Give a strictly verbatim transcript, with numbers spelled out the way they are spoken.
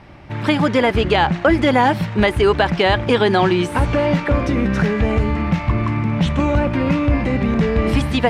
Prérault de la Vega, Oldelaf, Maceo Parker et Renan Luce. Appelle quand tu te réveilles, je pourrais plus me débiner. Festival